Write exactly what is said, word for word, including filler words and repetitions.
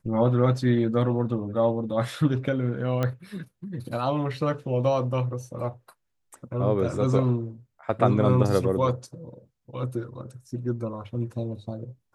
هو دلوقتي ظهره برضه بيوجعه برضه عشان بيتكلم الاي اي. يعني عامل مشترك في موضوع الظهر الصراحة. يعني اه انت بالظبط. لازم حتى لازم عندنا فعلا الظهر تصرف برضه. وقت وقت وقت كتير جدا عشان تعمل حاجة.